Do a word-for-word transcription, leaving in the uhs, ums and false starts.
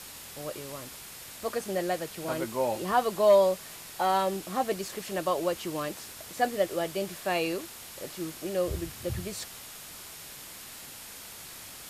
on what you want. Focus on the life that you want. Have a goal. You have a goal. Um, have a description about what you want. Something that will identify you. That you, you know, that will just